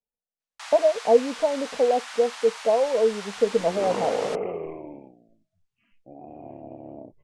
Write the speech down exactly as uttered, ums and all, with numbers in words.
Okay, are you trying to collect just the skull, or are you just taking the whole head?